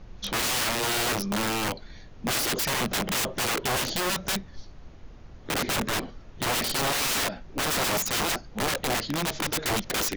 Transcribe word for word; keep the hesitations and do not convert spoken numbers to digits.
suaves, no, no se oxidan tan rápido. Imagínate, por ejemplo, imagina una manzana, no, imagina una fruta kamikaze